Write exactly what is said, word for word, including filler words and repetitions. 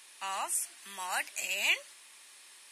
of mud and